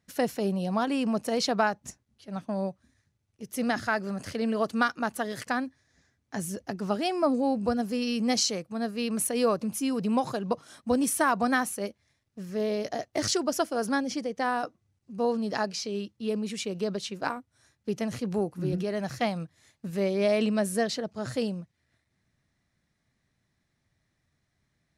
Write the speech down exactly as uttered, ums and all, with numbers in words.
פפייני, היא אמרה לי, מוצאי שבת, כשאנחנו יוצאים מהחג ומתחילים לראות מה, מה צריך כאן, אז הגברים אמרו, בוא נביא נשק, בוא נביא מסעיות, עם ציוד, עם אוכל, בוא, בוא ניסע, בוא נעשה, ואיכשהו בסוף הזמן הנשית הייתה, בואו נדאג שיהיה מישהו שיגיע בשבעה, וייתן חיבוק, mm-hmm. ויגיע לנחם, ויהיה לי מזר של הפרחים.